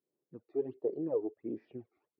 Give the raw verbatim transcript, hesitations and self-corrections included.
natürlich der innereuropäischen